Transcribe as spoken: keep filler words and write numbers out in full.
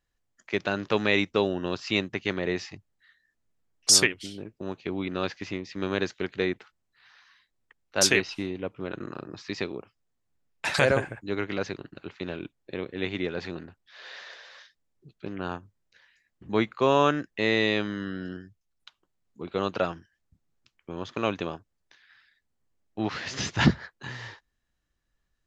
qué tanto mérito uno siente que merece, ¿no? Sí, Eh, Como que, uy, no, es que sí, sí me merezco el crédito. Tal sí. vez sí, la primera, no, no estoy seguro. Pero yo creo que la segunda, al final ele- elegiría la segunda. Pues nada, voy con, em, voy con otra. Vamos con la última. Uf, esta está.